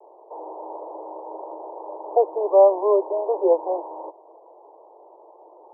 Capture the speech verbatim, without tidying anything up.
Спасибо, вы очень любезны.